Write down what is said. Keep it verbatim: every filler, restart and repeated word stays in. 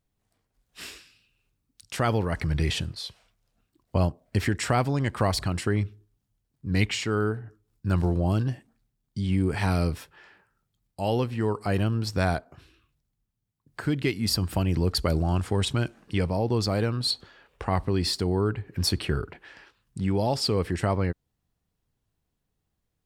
Travel recommendations. Well, if you're traveling across country, make sure, number one, you have all of your items that could get you some funny looks by law enforcement. You have all those items properly stored and secured. You also, if you're traveling